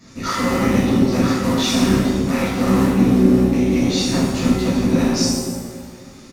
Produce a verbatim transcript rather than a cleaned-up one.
خانه دوزخ باشد مردانی میکشند چون کف دست